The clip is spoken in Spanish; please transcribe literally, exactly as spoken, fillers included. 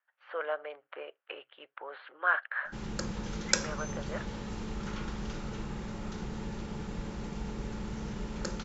solamente equipos Mac. ¿Me hago entender?